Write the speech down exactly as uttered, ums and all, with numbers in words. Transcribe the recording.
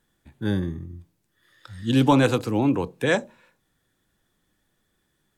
음. 일본에서 들어온 롯데